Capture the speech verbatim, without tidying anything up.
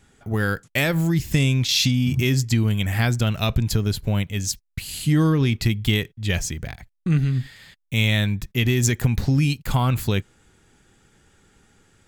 where everything she is doing and has done up until this point is purely to get Jesse back. Mm-hmm. And it is a complete conflict.